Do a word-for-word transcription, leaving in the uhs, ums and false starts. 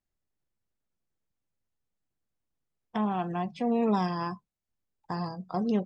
Ờ, nói chung là à, có nhiều